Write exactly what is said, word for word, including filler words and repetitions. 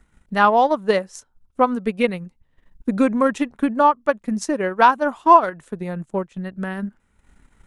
Now all of this, from the beginning, the good merchant could not but consider rather hard for the unfortunate man.